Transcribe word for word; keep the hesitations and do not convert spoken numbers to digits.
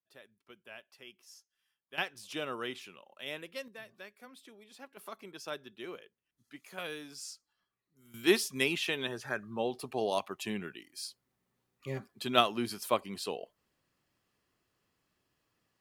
but that takes, that's generational. And again, that, that comes to, we just have to fucking decide to do it, because this nation has had multiple opportunities yeah. to not lose its fucking soul.